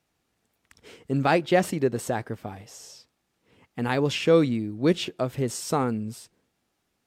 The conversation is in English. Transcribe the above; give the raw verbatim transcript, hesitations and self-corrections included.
Invite Jesse to the sacrifice, and I will show you which of his sons